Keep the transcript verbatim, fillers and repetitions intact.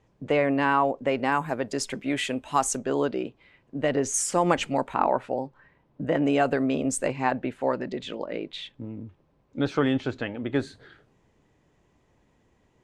they're now, they now have a distribution possibility that is so much more powerful than the other means they had before the digital age. Mm. That's really interesting, because